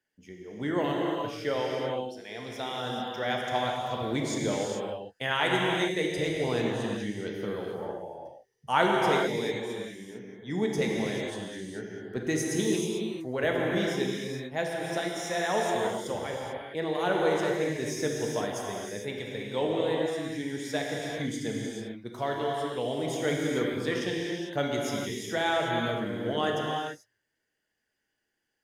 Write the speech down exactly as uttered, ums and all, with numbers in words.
We were on a show, it was an Amazon Draft Talk a couple weeks ago, and I didn't think they'd take Will Anderson Junior at third overall. I would take Will Anderson Junior You would take Will Anderson Junior But this team, for whatever reason, has their sights set elsewhere. So I, in a lot of ways, I think this simplifies things. I think if they go Will Anderson Junior second to Houston, the Cardinals will only strengthen their position, come get C J Stroud, whomever you want.